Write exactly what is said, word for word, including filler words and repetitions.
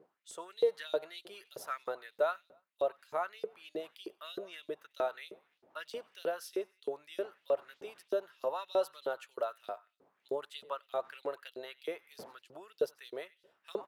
सोने जागने की असामान्यता और खाने पीने की अनियमितता ने अजीब तरह से तोंदियल और नतीजतन हवाबाज बना छोड़ा था। मोर्चे पर आक्रमण करने के इस मजबूर दस्ते में हम